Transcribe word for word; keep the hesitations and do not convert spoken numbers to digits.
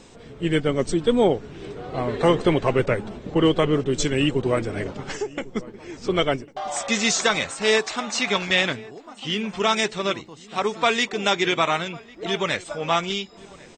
いい値段がついてもあの高くても食べたいと。これを食べるといちねんいいことがあるんじゃないかと。そんな感じ。tsukiji 시장의 새해 참치 경매에는 긴 불황의 터널이 하루빨리 끝나기를 바라는 일본의 소망이